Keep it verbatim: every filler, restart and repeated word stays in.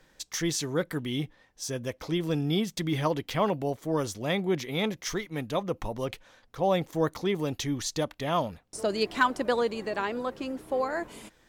Teresa Rickerby said that Cleveland needs to be held accountable for his language and treatment of the public, calling for Cleveland to step down. So the accountability that I'm looking for